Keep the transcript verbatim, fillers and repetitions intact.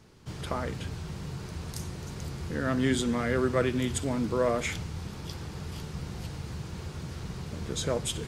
tight. Here I'm using my Everybody Needs One brush. It just helps to